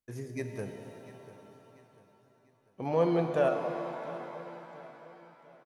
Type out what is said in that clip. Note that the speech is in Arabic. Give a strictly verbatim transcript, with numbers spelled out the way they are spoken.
لذيذ جدًا. المهم أنت